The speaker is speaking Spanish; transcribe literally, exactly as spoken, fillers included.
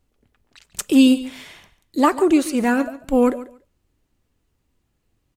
Y la curiosidad por